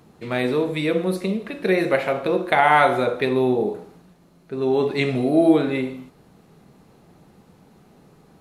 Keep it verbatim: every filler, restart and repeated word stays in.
Mas eu ouvia música em M P três, baixava pelo Casa, pelo, pelo Emule.